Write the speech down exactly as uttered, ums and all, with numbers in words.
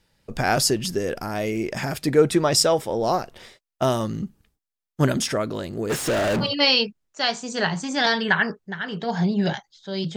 a passage that I have to go to myself a lot um, when I'm struggling with. Uh, 因为在新西兰，新西兰离哪哪里都很远，所以就